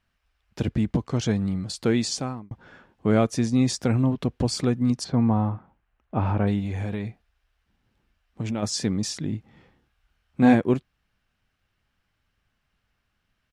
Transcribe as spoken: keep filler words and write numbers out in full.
Trpí pokořením, stojí sám, vojáci z něj strhnou to poslední, co má, a hrají hry. Možná si myslí, ne, ur...